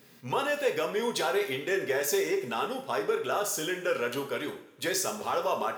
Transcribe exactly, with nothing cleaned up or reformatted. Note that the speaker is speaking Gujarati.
મને તે ગમ્યું જ્યારે ઇન્ડેન ગેસે એક નાનું ફાઇબર ગ્લાસ સિલિન્ડર રજૂ કર્યું જે સંભાળવા માટે